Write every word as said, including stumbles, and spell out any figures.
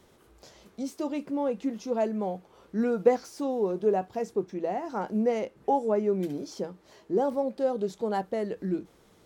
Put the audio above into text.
Historiquement et culturellement, le berceau de la presse populaire naît au Royaume-Uni. L'inventeur de ce qu'on appelle le